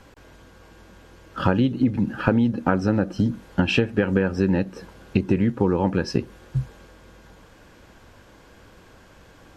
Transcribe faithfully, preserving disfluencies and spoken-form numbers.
Khalid ibn Hamid al-Zanati, un chef berbère zénète, est élu pour le remplacer.